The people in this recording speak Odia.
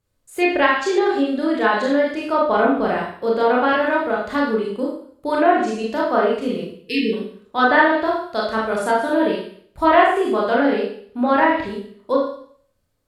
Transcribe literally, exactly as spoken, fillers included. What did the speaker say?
ସେ ପ୍ରାଚୀନ ହିନ୍ଦୁ ରାଜନୈତିକ ପରମ୍ପରା ଓ ଦରବାରର ପ୍ରଥାଗୁଡ଼ିକୁ ପୁନର୍ଜୀବିତ କରିଥିଲେ ଏବଂ ଅଦାଲତ ତଥା ପ୍ରଶାସନରେ ଫରାସୀ ବଦଳରେ ମରାଠୀ ଓ